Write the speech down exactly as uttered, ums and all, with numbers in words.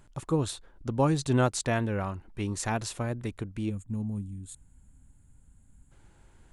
Of course, the boys do not stand around, being satisfied they could be of no more use.